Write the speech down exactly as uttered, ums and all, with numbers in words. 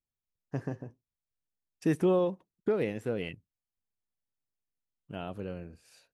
Sí, estuvo, estuvo bien, estuvo bien. No, pero